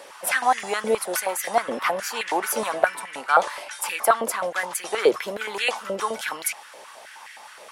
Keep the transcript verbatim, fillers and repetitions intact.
상원위원회 조사에서는 당시 모리슨 연방 총리가 재정장관직을 비밀리에 공동 겸직